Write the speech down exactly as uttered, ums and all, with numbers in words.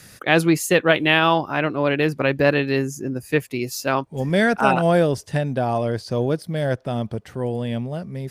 as we sit right now, I don't know what it is, but I bet it is in the fifties. So, well, Marathon uh, oil is ten dollars. So what's Marathon Petroleum? Let me